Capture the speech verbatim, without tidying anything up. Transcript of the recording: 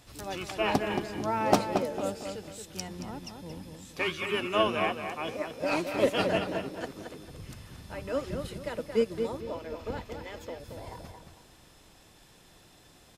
Like feathers and right close to the skin. That's cool. In case you didn't know that. I know she's got a big lump on her butt, and that's all fat.